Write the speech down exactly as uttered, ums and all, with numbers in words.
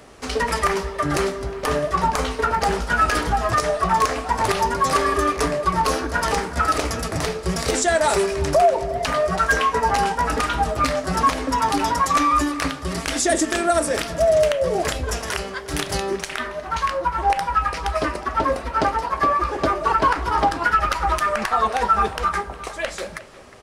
Jeszcze raz. Jeszcze cztery razy.